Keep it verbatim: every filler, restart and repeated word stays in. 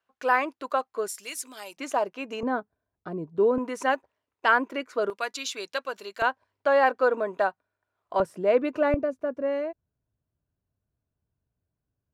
Client तुका कसलीच म्हायती सारकी दिना आनी दोन दिसांत तांत्रीक स्वरुपाची श्वेतपत्रिका तयार कर म्हणटा. असलेयबी क्लायंट आसतात रे?